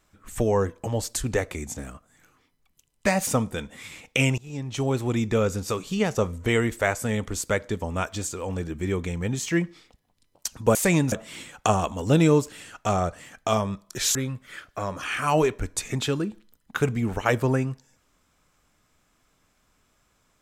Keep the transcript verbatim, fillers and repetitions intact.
for almost two decades now. That's something. And he enjoys what he does. And so he has a very fascinating perspective on not just only the video game industry, but saying that uh, millennials, uh, um, um, how it potentially could be rivaling